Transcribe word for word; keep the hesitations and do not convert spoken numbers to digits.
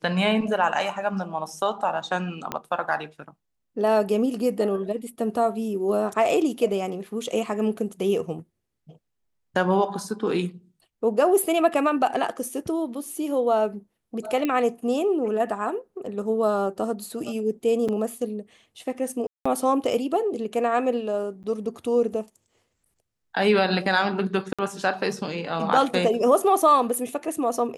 مستنياه ينزل على اي حاجه من المنصات علشان ابقى اتفرج عليه بصراحه. لا جميل جدا، والولاد استمتعوا بيه، وعائلي كده يعني ما فيهوش اي حاجه ممكن تضايقهم. طب هو قصته ايه؟ والجو السينما كمان بقى، لا قصته بصي، هو بيتكلم عن اتنين ولاد عم، اللي هو طه دسوقي والتاني ممثل مش فاكره اسمه إيه، عصام تقريبا، اللي كان عامل دور دكتور ده. ايوه اللي كان عامل بيك دكتور بس مش عارفه اسمه ايه، اه الضلط عارفاه. تقريبا، هو اسمه عصام بس مش فاكره اسمه عصام